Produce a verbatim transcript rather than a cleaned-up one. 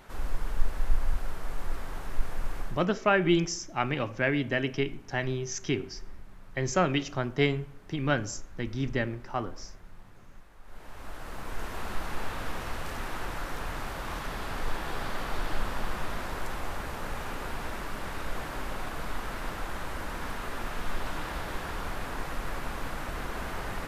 Butterfly wings are made of very delicate tiny scales, and some of which contain pigments that give them colors.